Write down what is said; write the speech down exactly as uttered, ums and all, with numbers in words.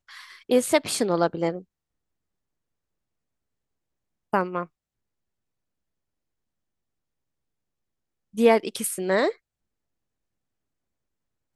Inception olabilirim. Tamam. Diğer ikisine